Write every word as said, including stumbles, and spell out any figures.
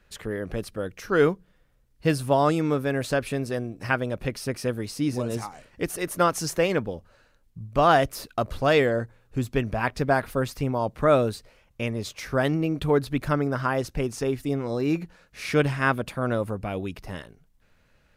his career in Pittsburgh. True, his volume of interceptions and having a pick six every season Was is high. it's it's not sustainable. But a player who's been back-to-back first-team All-Pros and is trending towards becoming the highest-paid safety in the league should have a turnover by week ten.